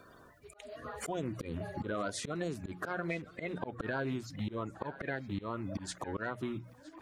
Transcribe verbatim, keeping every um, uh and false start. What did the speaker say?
Fuente: grabaciones de Carmen en Operalis-Opera-Discography.